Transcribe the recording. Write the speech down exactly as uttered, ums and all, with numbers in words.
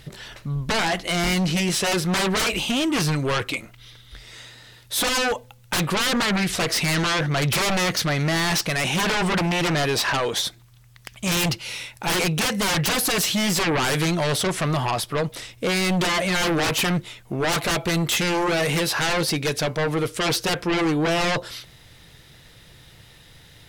But, and he says, my right hand isn't working. So I grab my reflex hammer, my Germ-X, my mask, and I head over to meet him at his house. And I get there just as he's arriving also from the hospital, and, uh, and I watch him walk up into uh, his house. He gets up over the first step really well.